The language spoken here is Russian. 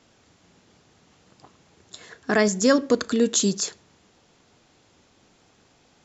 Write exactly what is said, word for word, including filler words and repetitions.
раздел подключить